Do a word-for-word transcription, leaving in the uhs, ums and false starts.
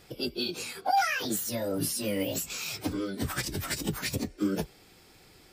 Why so serious?